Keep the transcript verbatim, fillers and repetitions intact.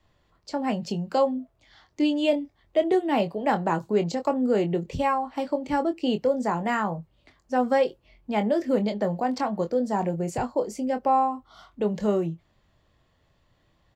trong hành chính công. Tuy nhiên, đất nước này cũng đảm bảo quyền cho con người được theo hay không theo bất kỳ tôn giáo nào. Do vậy, nhà nước thừa nhận tầm quan trọng của tôn giáo đối với xã hội Singapore, đồng thời